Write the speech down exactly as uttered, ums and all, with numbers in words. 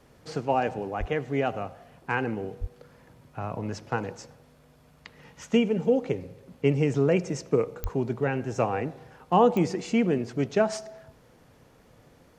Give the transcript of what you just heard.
survival like every other animal uh, on this planet. Stephen Hawking, in his latest book called The Grand Design, argues that humans were just